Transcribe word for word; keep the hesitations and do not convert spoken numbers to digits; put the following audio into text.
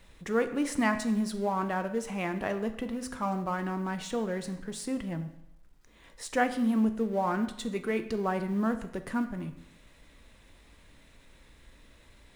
Adroitly snatching his wand out of his hand, I lifted his columbine on my shoulders and pursued him, striking him with the wand to the great delight and mirth of the company.